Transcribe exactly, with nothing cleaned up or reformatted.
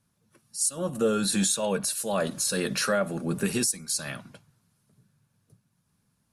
Some of those who saw its flight say it traveled with the hissing sound.